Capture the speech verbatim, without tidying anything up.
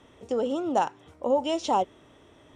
හින්දා ඔහුගේ ශරීරය